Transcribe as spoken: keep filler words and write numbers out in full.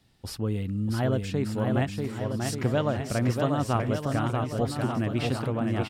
o svojej najlepšej forme, skvelé premyslená zápletka, postupné vyšetrovania